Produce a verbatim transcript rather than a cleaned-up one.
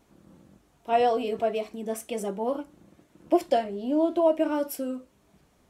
Провел ее по верхней доске забора, повторил эту операцию.